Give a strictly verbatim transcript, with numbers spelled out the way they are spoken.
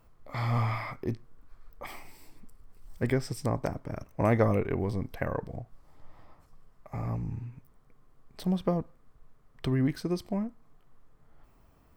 uh, it. I guess it's not that bad. When I got it, it wasn't terrible. Um, it's almost about three weeks at this point.